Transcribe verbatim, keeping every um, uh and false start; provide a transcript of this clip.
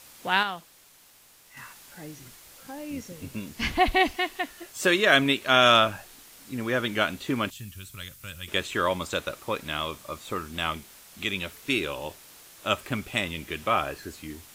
Wow. Yeah, crazy. Crazy. So, yeah, I mean, uh, you know, we haven't gotten too much into this, but I, but I guess you're almost at that point now of, of sort of now getting a feel of companion goodbyes, because you